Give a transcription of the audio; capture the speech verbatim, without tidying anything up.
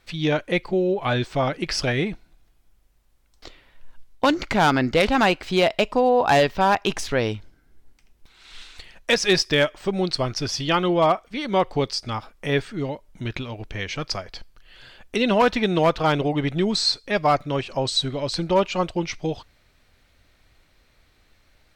vier Echo Alpha X-Ray und Carmen Delta Mike vier Echo Alpha X-Ray. Es ist der fünfundzwanzigste Januar, wie immer kurz nach elf Uhr mitteleuropäischer Zeit. In den heutigen Nordrhein-Ruhrgebiet News erwarten euch Auszüge aus dem Deutschlandrundspruch,